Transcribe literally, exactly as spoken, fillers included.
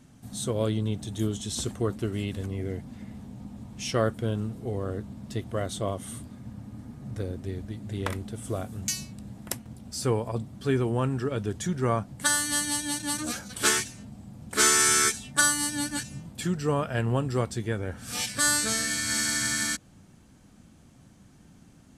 So all you need to do is just support the reed and either sharpen or take brass off the, the, the, the end to flatten. So I'll play the one draw, the two draw, two draw and one draw together.